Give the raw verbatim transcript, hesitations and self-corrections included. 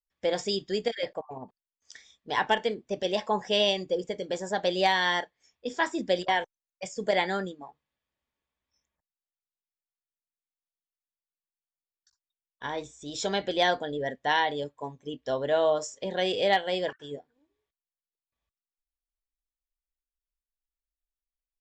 Pero sí, Twitter es como, me- aparte te peleas con gente, ¿viste? Te empezás a pelear. Es fácil pelear, es súper anónimo. Ay, sí, yo me he peleado con libertarios, con Crypto Bros. Es re- era re divertido.